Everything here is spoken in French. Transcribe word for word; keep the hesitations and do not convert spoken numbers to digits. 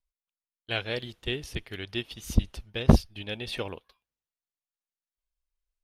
La réalité, c'est que le déficit baisse d'une année sur l'autre.